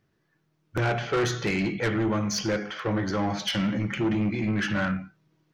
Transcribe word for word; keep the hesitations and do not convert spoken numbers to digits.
That first day, everyone slept from exhaustion, including the Englishman.